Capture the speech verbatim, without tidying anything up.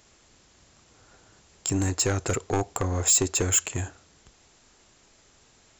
кинотеатр окко во все тяжкие